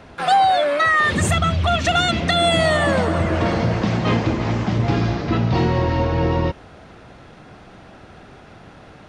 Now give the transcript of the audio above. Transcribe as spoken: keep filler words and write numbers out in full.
Umagsa bangko Shabante!